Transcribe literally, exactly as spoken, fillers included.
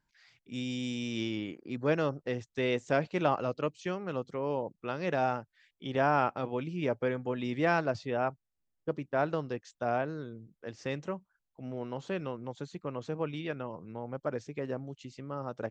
Y, y bueno, este, sabes que la, la otra opción, el otro plan era ir a, a Bolivia, pero en Bolivia, la ciudad capital donde está el, el centro, como no sé, no, no sé si conoces Bolivia, no, no me parece que haya muchísimos